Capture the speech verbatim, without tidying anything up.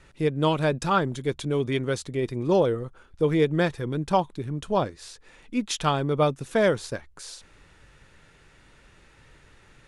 He had not had time to get to know the investigating lawyer, though he had met him and talked to him twice, each time about the fair sex.